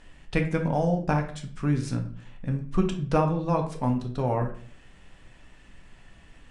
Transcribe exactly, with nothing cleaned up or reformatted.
Take them all back to prison and put double locks on the door.